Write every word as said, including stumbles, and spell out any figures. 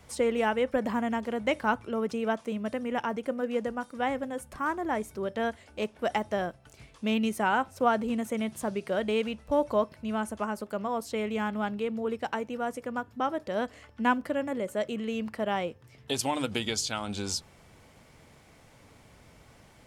ස්ට්‍රේලියාවේ ප්‍රධාන නගර දෙකක් ලොව ජීවත්වීමට මිල අධිකම වියදමක් වැයවන ස්ථාන ලයිස්තුවට එක්ව ඇත. මේ නිසා ස්වාධීන සෙනෙට් සභික ඩේවිඩ් පෝකොක් නිවාස පහසුකම ඔස්ට්‍රේලියානුවන්ගේ මූලික අයිතිවාසිකමක් බවට නම් කරන ලෙස ඉල්ලීම් කරයි. It's one of the biggest challenges